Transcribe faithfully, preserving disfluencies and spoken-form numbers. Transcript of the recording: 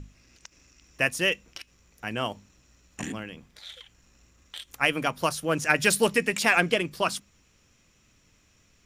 That's it. I know. I'm learning. I even got plus ones. I just looked at the chat. I'm getting plus